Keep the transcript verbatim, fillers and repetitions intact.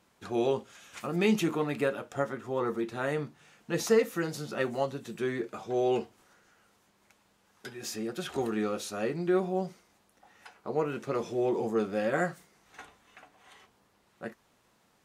hole, and it means you're going to get a perfect hole every time. Now say for instance I wanted to do a hole, what do you see, I'll just go over to the other side and do a hole. I wanted to put a hole over there, like